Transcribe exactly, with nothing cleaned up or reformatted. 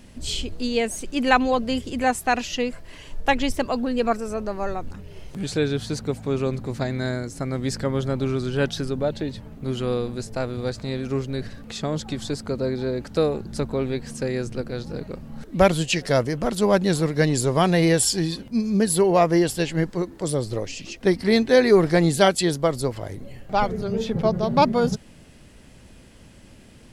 Jest i dla młodych, i dla starszych, także jestem ogólnie bardzo zadowolona. Myślę, że wszystko w porządku, fajne stanowiska, można dużo rzeczy zobaczyć, dużo wystawy właśnie różnych książki, wszystko, także kto cokolwiek chce, jest dla każdego. Bardzo ciekawie, bardzo ładnie zorganizowane jest, my z Oławy jesteśmy po, pozazdrościć. Tej klienteli, organizacji jest bardzo fajnie. Bardzo mi się podoba, bo jest